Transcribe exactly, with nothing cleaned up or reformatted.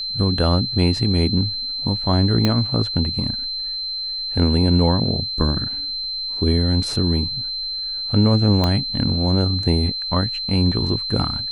No doubt Maisie Maiden will find her young husband again, and Leonora will burn, clear and serene, a northern light and one of the archangels of God.